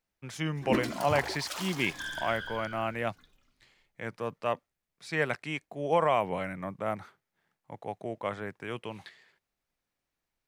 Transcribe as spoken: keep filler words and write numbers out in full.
symbolin Aleksis Kivi aikoinaan ja, ja tota, siellä kiikkuu Oravainen on tämän koko kuukausi sitten jutun